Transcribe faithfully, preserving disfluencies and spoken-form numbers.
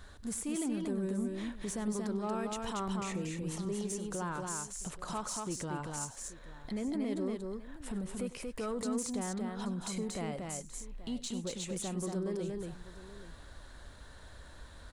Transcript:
The ceiling of the room resembled a large palm tree with leaves of glass, of costly glass, and in the middle, from a thick golden stem, hung two beds, each of which resembled a lily.